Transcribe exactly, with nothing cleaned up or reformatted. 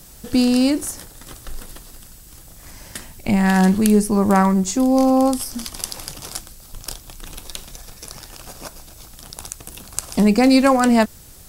beads. And we use little round jewels. And again, you don't want to have